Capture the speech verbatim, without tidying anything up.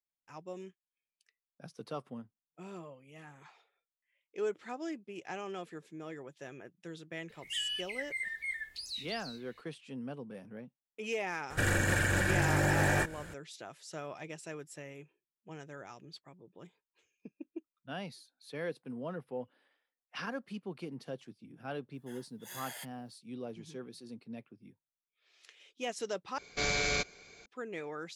album. That's the tough one. Oh, yeah. It would probably be, I don't know if you're familiar with them. There's a band called Skillet. Yeah, they're a Christian metal band, right? Yeah. Yeah, I love their stuff. So I guess I would say one of their albums probably. Nice. Sarah, it's been wonderful. How do people get in touch with you? How do people listen to the podcast, utilize your services, and connect with you? Yeah, so the Podpreneurs,